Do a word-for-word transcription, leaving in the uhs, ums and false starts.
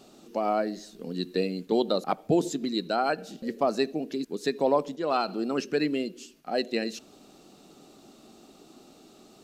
Paz, onde tem toda a possibilidade de fazer com que você coloque de lado e não experimente. Aí tem a escola.